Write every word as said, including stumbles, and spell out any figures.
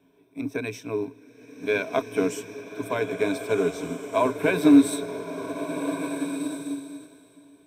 international uh, actors to fight against terrorism. Our presence